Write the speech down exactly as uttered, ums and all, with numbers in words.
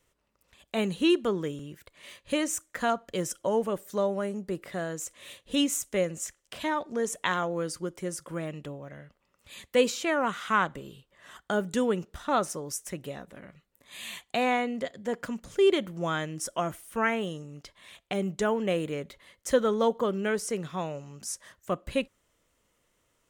And he believed his cup is overflowing because he spends countless hours with his granddaughter. They share a hobby of doing puzzles together, and the completed ones are framed and donated to the local nursing homes for pictures.